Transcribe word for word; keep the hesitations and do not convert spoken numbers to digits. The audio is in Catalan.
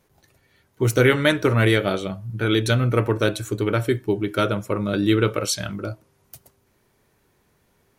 Posteriorment tornaria a Gaza, realitzant un reportatge fotogràfic publicat en forma de llibre per Sembra.